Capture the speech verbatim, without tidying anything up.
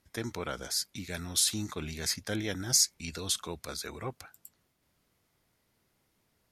temporadas y ganó cinco ligas italianas y dos Copas de Europa.